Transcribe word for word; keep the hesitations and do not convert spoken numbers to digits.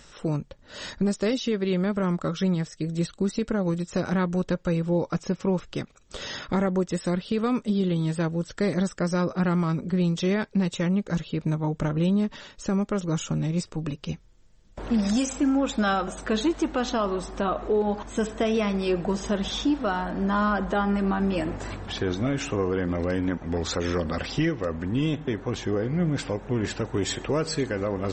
фонд. В настоящее время в рамках женевских дискуссий проводится работа по его оцифровке. О работе с архивом Елене Заводской рассказал Роман Гвинджия, начальник архивного управления самопровозглашенной республики. Если можно, скажите, пожалуйста, о состоянии Госархива на данный момент. Все знают, что во время войны был сожжен архив, ОБНИ, и после войны мы столкнулись с такой ситуацией, когда у нас